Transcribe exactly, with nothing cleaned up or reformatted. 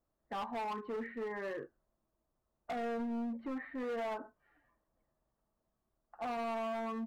然后就是嗯就是嗯